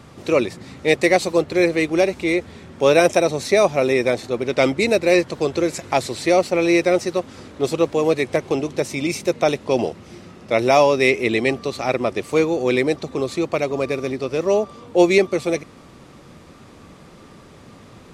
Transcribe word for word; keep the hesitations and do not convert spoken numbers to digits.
Controles, en este caso controles vehiculares que podrán estar asociados a la ley de tránsito, pero también a través de estos controles asociados a la ley de tránsito nosotros podemos detectar conductas ilícitas tales como traslado de elementos, armas de fuego o elementos conocidos para cometer delitos de robo, o bien personas que